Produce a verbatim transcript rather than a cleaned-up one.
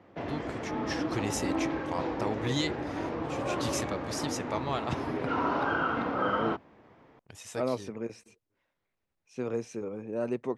Donc tu, tu connaissais, tu enfin, t'as oublié. Tu, tu dis que c'est pas possible, c'est pas moi là. Oui. C'est ça Ah non, qui c'est est. vrai. C'est c'est vrai, c'est vrai. Et à l'époque,